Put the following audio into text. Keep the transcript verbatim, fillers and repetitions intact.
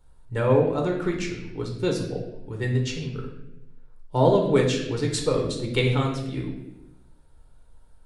No other creature was visible within the chamber, all of which was exposed to Gehon's view.